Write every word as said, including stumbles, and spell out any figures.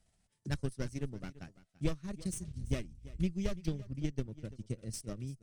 نخست وزیر موقت یا هر کس دیگری میگوید جمهوری دموکراتیک اسلامی